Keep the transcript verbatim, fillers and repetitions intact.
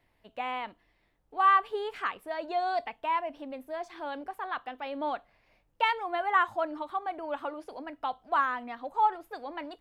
แก้มว่าพี่ขายเสื้อยืดแต่แก้มไปพิมพ์เป็นเสื้อเชิ้ตก็สลับกันไปหมดแก้มรู้ไหมเวลาคนเขาเข้ามาดูแล้วเขารู้สึกว่ามันก๊อปวางเนี่ยเขาโคตรรู้สึกว่ามันไม่